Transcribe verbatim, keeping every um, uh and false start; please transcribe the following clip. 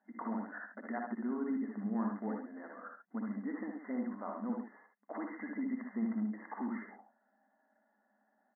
The corner. Adaptability is more important than ever. When conditions change without notice, quick strategic thinking is crucial.